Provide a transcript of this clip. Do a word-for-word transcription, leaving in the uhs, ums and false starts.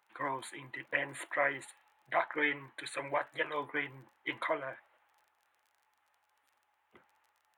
grows into dense striae, dark green to somewhat yellow-green in color.